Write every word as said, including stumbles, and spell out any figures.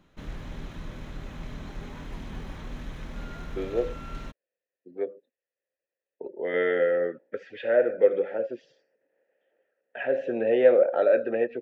بالظبط، بالظبط. و- بس مش عارف برضو، حاسس حاسس ان هي على قد ما هي